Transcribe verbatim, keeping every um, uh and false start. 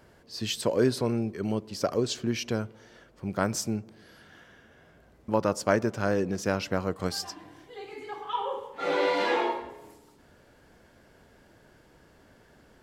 sich zu äußern, immer diese Ausflüchte vom Ganzen, war der zweite Teil eine sehr schwere Kost.